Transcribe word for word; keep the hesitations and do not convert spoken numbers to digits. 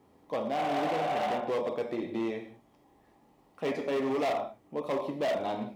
ก่อนหน้านี้ยังเห็นเป็นตัวปกติดีใครจะไปรู้ล่ะว่าเขาคิดแบบนั้น